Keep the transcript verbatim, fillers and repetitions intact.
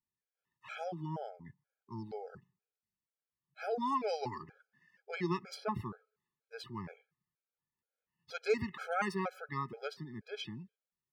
How long, O Lord? How long, O Lord, will you let me suffer this way? So David cries out for God to listen in addition